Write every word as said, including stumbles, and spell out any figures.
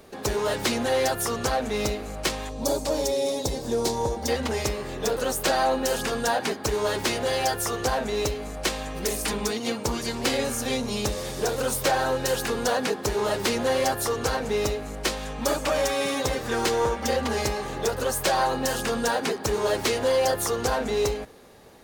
Ты лавиная цунами, мы были влюблены. Лед растаял между нами, ты лавиная цунами. Вместе мы не будем, не извини. Лед растаял между нами, ты лавиная цунами. Мы были влюблены. Лед растаял между нами, ты лавиная цунами.